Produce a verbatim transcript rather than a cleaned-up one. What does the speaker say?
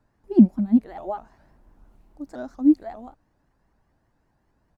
ผู้หญิงคนนั้นอีกแล้วอ่ะกูเจอเขาอีกแล้วอ่ะ